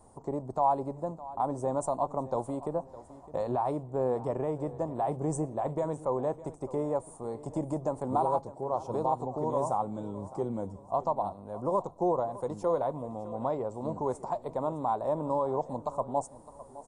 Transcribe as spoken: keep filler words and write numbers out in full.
الريت بتاعه عالي جدا، عامل زي مثلا اكرم توفيق كده، لعيب جراي جدا، لعيب ريزل، لعيب بيعمل فاولات تكتيكيه في كتير جدا في الملعب، بلغه الكوره عشان البعض ممكن يزعل من الكلمه دي. اه طبعا بلغه الكوره يعني فريد شوقي لعيب مميز، وممكن يستحق كمان مع الايام ان هو يروح منتخب مصر.